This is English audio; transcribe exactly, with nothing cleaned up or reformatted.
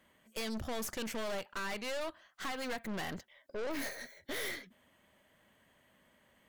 impulse control like I do, highly recommend.